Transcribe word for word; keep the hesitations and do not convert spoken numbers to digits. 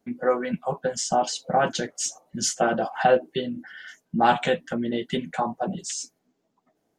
improving open source projects instead of helping market-dominating companies.